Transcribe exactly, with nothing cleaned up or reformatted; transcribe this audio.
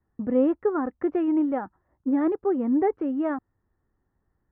Break work ചെയ്യണില്ല. ഞാനിപ്പോ എന്താ ചെയ്യാ?